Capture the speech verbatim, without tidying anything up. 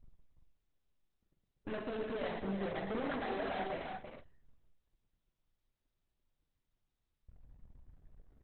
Lo que hiciera, señora, ¿qué le mandaría a hacer?